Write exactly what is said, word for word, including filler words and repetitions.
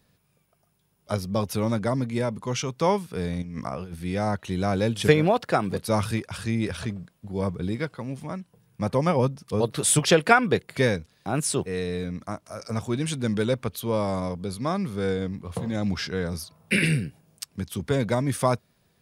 אז ברצלונה גם מגיעה בכושר טוב, עם הרביעייה, כלילה, הלל, ועם עוד קאמבק. קבוצה הכי, הכי, הכי גרועה בליגה, כמובן. מה אתה אומר? עוד? עוד, עוד סוג של קאמבק. כן. אנסו. אנחנו יודעים שדמבלה פצוע הרבה זמן, ורפיניה היה מושעה, אז מצופה גם מפת